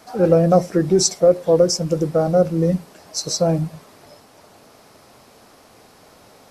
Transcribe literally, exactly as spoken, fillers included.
A line of reduced fat products under the banner Lean Cuisine.